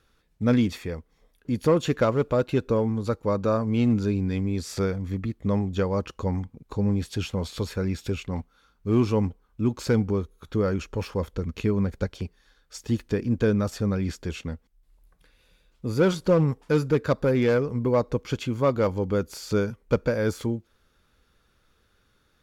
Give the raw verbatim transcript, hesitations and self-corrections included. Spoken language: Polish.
na Litwie. I co ciekawe, partię tą zakłada między innymi z wybitną działaczką komunistyczną, socjalistyczną Różą Luksemburg, która już poszła w ten kierunek taki stricte internacjonalistyczny. Zresztą S D K P R była to przeciwwaga wobec P P S u.